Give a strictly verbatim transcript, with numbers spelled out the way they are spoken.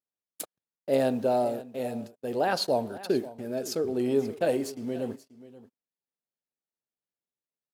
And uh, and they last longer too, and that certainly is the case. You may never